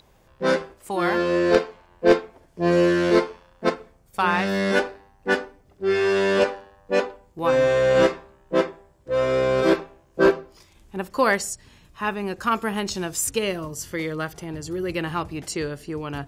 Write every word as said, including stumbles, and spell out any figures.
four, five, one. And of course, having a comprehension of scales for your left hand is really going to help you too if you want to